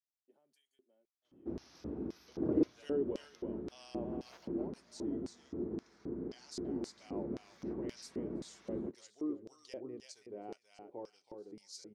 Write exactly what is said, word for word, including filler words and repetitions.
Very well. Um, I want to ask you about transfers, right? Because we're, we're getting into that part, part of the season.